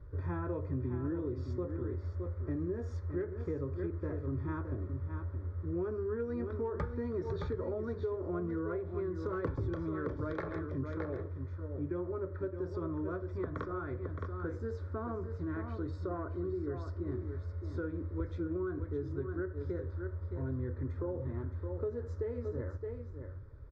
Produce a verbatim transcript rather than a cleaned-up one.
paddle can be really slippery, and this grip kit will keep that from happening. One really important thing is this should only go on your right hand side, assuming you're right hand control. You don't want to put this on the left hand side, because this foam can actually saw into your skin. So you, what you want is the grip kit on your control hand, because it stays there.